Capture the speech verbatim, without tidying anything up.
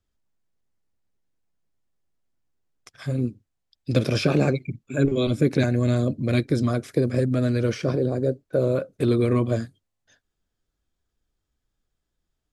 حلو. انت بترشح لي حاجات كتير حلوه على فكره يعني، وانا بركز معاك في كده، بحب انا اللي يرشح لي الحاجات آه، اللي اجربها يعني.